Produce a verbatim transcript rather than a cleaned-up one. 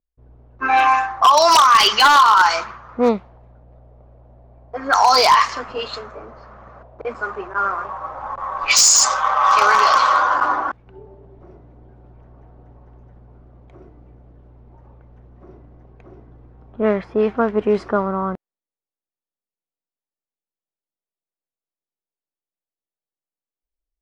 Oh my god! Hmm. This is all the application things. Did something, another one. Yes! Okay, we're good. Here, see if my video's going on.